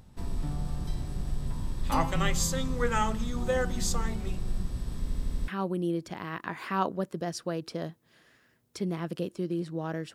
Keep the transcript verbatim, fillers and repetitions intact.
How can I sing without you there beside me? How we needed to act, or how, what the best way to to navigate through these waters